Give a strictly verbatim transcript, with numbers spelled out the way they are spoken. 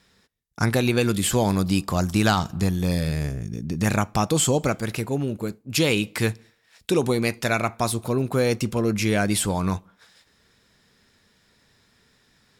Anche a livello di suono, dico, al di là del, del rappato sopra, perché comunque Jake tu lo puoi mettere a rappare su qualunque tipologia di suono.